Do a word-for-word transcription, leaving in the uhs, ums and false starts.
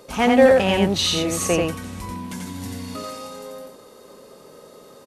Tender and juicy.